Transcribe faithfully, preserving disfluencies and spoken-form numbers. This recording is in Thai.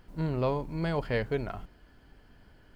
อืมแล้วไม่โอเคขึ้นเหรอ